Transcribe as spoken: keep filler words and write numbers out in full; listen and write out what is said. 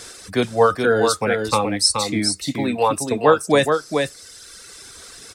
good workers, good workers when it comes, when it comes to people he wants to work with. Work with.